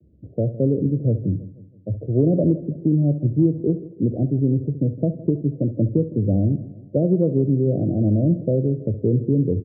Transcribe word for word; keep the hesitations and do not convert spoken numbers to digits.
Vorfälle in sich Hessen. Was Corona damit zu tun hat und wie es ist, mit Antisemitismus fast täglich konfrontiert zu sein, darüber reden wir an einer neuen Folge Station vierundsechzig.